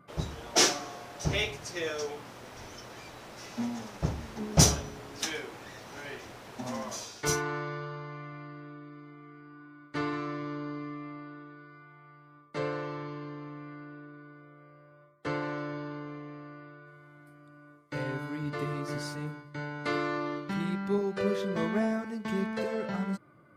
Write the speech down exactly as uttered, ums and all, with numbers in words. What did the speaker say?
Take two. One, two, three, four. Every day's the same. People pushing around and kick their honest.